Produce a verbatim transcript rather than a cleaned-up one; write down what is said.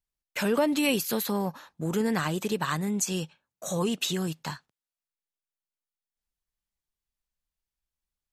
별관 뒤에 있어서 모르는 아이들이 많은지 거의 비어있다.